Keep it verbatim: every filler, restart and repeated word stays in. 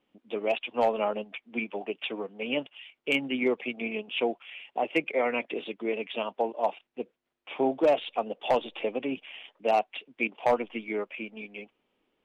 the rest of Northern Ireland, we voted to remain in the European Union. So I think Earnacht is a great example of the progress and the positivity that being part of the European Union